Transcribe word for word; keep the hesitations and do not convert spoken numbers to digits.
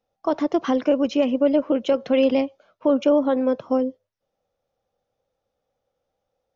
কথাটো ভালকৈ বুজি আহিবলৈ সূৰ্য্যক ধৰিলে, সূৰ্য্যও সন্মত হ'ল।